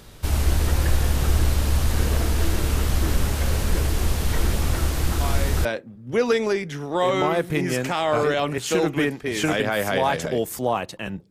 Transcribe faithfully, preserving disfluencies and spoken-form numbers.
That willingly drove in my opinion, his car around. It should have been, should have been hey, hey, flight hey, hey, hey. or flight, and